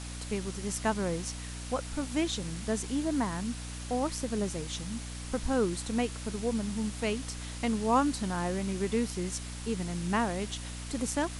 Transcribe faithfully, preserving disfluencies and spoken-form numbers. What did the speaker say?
to be able to discover is, what provision does either man or civilization propose to make for the woman whom fate and wanton irony reduces, even in marriage, to the self